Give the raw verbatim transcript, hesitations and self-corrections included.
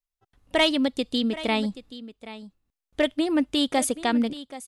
ប្រិយមិត្តជាទីមេត្រីព្រឹកនេះមន្ទីរកសិកម្ម